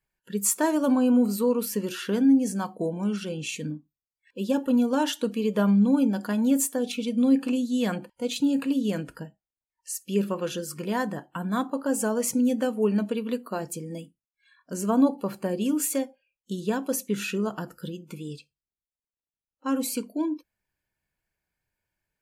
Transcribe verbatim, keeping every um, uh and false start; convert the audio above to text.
представила моему взору совершенно незнакомую женщину. И я поняла, что передо мной наконец-то очередной клиент, точнее клиентка. С первого же взгляда она показалась мне довольно привлекательной. Звонок повторился, и я поспешила открыть дверь. Пару секунд